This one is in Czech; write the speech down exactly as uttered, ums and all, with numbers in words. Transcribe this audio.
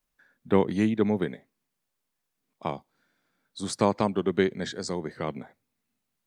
do její domoviny a zůstal tam do doby, než Ezau vychladne.